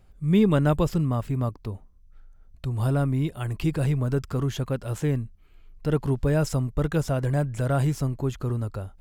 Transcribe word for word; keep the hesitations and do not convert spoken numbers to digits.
मी मनापासून माफी मागतो! तुम्हाला मी आणखी काही मदत करू शकत असेन तर कृपया संपर्क साधण्यात जराही संकोच करू नका.